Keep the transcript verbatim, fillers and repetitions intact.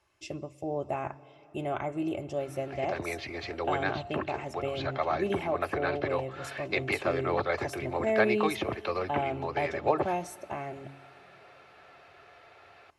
before that, you know, I really enjoy Aquí Zendesk. también siguen siendo Um, I buenas think that porque, has bueno, se been acaba el really turismo nacional, helpful pero with responding empieza de nuevo to otra vez el customer turismo británico y queries, sobre todo el um, turismo de, de urgent golf. requests, and